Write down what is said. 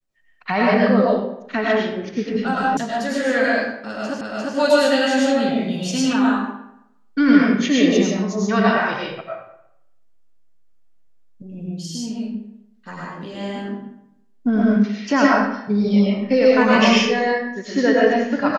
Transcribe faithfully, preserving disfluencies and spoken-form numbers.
还能够猜出是什么呃，东西。就是呃，他他过去的那个是个女女性吗？嗯，是女性，你又答对一个。女性，海边。嗯，这样你可以花点时间仔细的再思考